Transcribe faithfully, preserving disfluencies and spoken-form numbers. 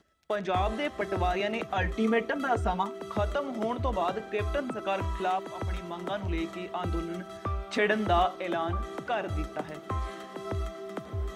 पंजाब के पटवारियों ने अल्टीमेटम का समा खत्म होने तो बाद कैप्टन सरकार खिलाफ अपनी मंगां नूं लेके आंदोलन छेड़न का ऐलान कर दिता है।